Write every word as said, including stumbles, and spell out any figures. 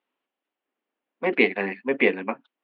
ไม่เปลี่ยนกันเลย ไม่เปลี่ยนเลยมั้ง